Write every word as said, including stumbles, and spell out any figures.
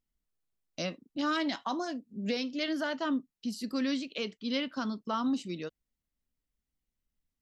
E, yani ama renklerin zaten psikolojik etkileri kanıtlanmış biliyorsun.